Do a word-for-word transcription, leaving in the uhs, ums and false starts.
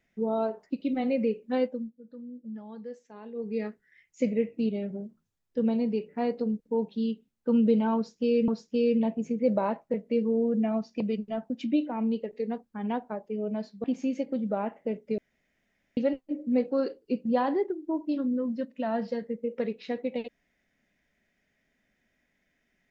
बहुत, क्योंकि मैंने देखा है तुमको, तुम नौ दस साल हो गया सिगरेट पी रहे हो। तो मैंने देखा है तुमको कि तुम बिना उसके उसके ना किसी से बात करते हो, ना उसके बिना कुछ भी काम नहीं करते हो, ना खाना खाते हो, ना सुबह किसी से कुछ बात करते हो। इवन मेरे को इत- याद है तुमको कि हम लोग जब क्लास जाते थे परीक्षा के टाइम